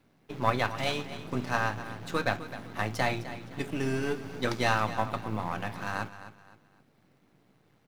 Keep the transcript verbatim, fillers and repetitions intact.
หมออยากให้คุณทาช่วยแบบหายใจลึกๆยาวๆพร้อมกับคุณหมอนะครับ